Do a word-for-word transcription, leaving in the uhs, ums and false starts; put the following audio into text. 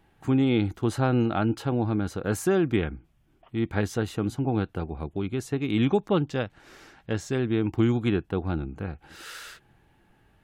군이 도산 안창호함에서 에스엘비엠 이 발사 시험 성공했다고 하고 이게 세계 일곱 번째 에스엘비엠 보유국이 됐다고 하는데